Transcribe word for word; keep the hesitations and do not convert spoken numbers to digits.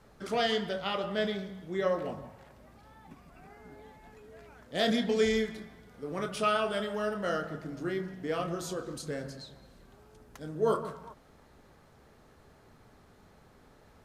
claimed that out of many we are one. And he believed that when a child anywhere in America can dream beyond her circumstances and work